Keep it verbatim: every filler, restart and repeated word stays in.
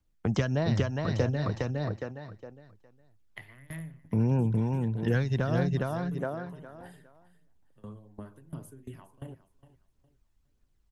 Bên trên đó, bên trên đó, bên trên đó, bên trên đó, bên trên đó, bên trên đó. À. Ừ, ừ, thì đó, thì đó, thì đó, thì đó. Ừ, mà tính hồi xưa đi học ấy.